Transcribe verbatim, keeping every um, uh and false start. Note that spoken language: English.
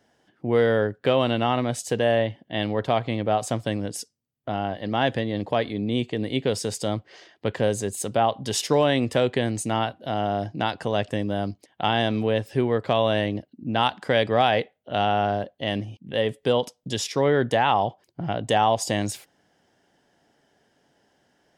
we're going anonymous today, and we're talking about something that's, uh, in my opinion, quite unique in the ecosystem because it's about destroying tokens, not uh, not collecting them. I am with who we're calling Not Craig Wright, uh, and they've built Destroyer DAO. Uh, DAO stands for